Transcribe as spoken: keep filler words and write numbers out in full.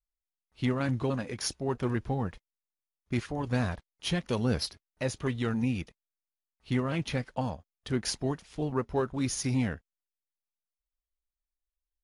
Here I'm gonna export the report. Before that, check the list, as per your need. Here I check all, to export full report we see here.